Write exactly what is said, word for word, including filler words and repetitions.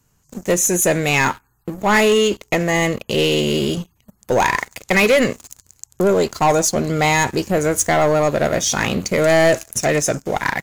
this is a matte white and then a black. And I didn't really call this one matte because it's got a little bit of a shine to it. So I just said black.